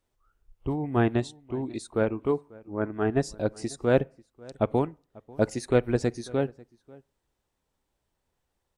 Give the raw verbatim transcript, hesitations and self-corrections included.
to minus two square root of one minus x square upon x square plus x square